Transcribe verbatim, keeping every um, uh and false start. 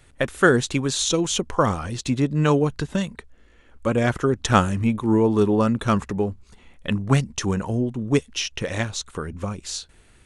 At first he was so surprised he didn't know what to think, but after a time he grew a little uncomfortable and went to an old witch to ask for advice.